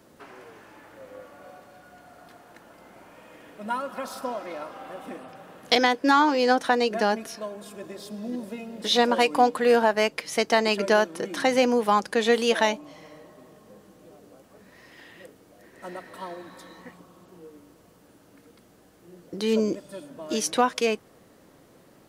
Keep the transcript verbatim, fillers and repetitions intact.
Et maintenant, une autre anecdote. J'aimerais conclure avec cette anecdote très émouvante que je lirai. D'une histoire qui a